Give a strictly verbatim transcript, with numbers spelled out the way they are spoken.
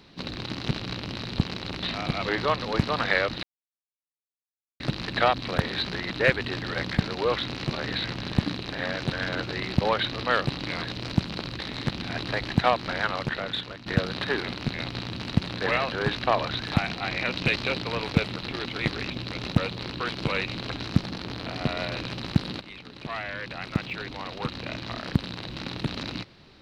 Uh, we're going to, we're going to have the top place, the deputy director, the Wilson place, and uh, the Voice of America. Yeah. I think the top man, I'll try to select the other two. Yeah. Fit well, into his policy. I, I hesitate just a little bit for two or three reasons, Mister President. In the first place, uh, he's retired. I'm not sure he'd want to work that hard.